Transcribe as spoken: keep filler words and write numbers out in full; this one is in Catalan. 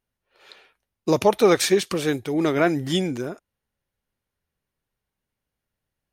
La porta d'accés presenta una gran llinda.